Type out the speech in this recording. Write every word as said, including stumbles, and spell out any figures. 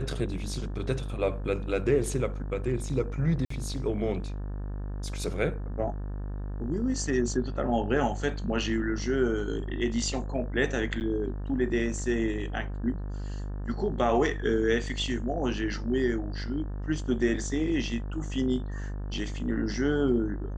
très difficile, peut-être la, la, la D L C la plus, la D L C la plus difficile au monde. Est-ce que c'est vrai? Bon. Oui, oui, c'est c'est totalement vrai. En fait, moi, j'ai eu le jeu euh, édition complète avec le- tous les D L C inclus. Du coup, bah ouais, euh, effectivement, j'ai joué au jeu, plus le D L C, j'ai tout fini. J'ai fini le jeu